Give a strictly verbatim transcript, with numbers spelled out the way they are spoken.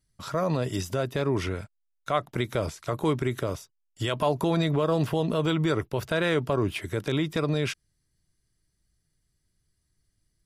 Охрана и сдать оружие. Как приказ? Какой приказ? Я полковник барон фон Адельберг. Повторяю, поручик, это литерные ш...